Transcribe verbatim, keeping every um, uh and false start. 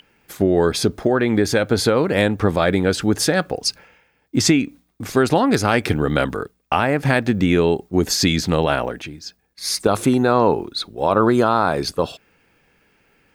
for supporting this episode and providing us with samples. You see, for as long as I can remember, I have had to deal with seasonal allergies. Stuffy nose, watery eyes, the